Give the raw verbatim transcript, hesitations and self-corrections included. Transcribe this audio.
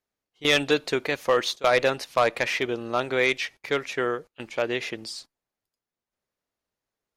He undertook efforts to identify Kashubian language, culture, and traditions.